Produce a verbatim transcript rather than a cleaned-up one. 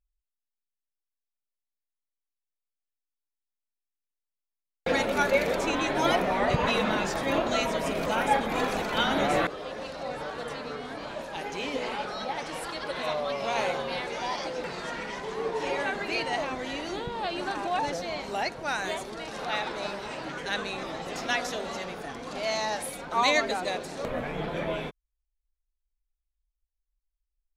Red Carpet T V one and B M I's Trailblazers of Gospel Music Honors. I did. Yeah, I just skipped it because I'm like, right. Here, Rita, how are you? Good, you look gorgeous. Likewise. Clapping. I mean, the Tonight Show with Jimmy Fallon. Yes. America's got to.